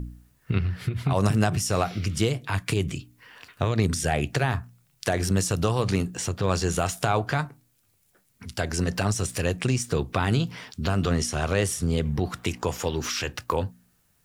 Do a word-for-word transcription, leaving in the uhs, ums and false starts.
A ona napísala, kde a kedy. Hovorím, zajtra. Tak sme sa dohodli, sa to volá, že zastávka. Tak sme tam sa stretli s tou pani. Dan donesla resne, buchty, kofolu, všetko.